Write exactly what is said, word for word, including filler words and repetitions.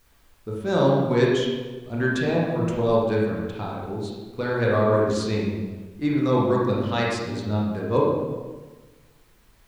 The film, which, under ten or twelve different titles, Claire had already seen, even though Brooklyn Heights does not devote